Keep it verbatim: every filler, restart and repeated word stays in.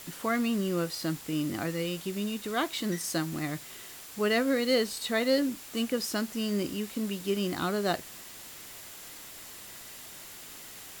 informing you of something? Are they giving you directions somewhere? Whatever it is, try to think of something that you can be getting out of that